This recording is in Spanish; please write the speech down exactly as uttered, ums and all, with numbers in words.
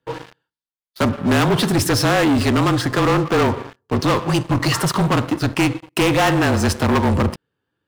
O sea, me da mucha tristeza y dije, no mames, qué cabrón, pero por todo, güey, ¿por qué estás compartiendo? O sea, ¿qué, qué ganas de estarlo compartiendo?